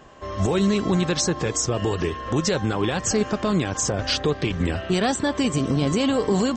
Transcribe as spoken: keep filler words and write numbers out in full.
Вольны універсітэт свабоды будзе абнаўляцца і папаўняцца штотыдня. І раз на тыдзень у нядзелю вы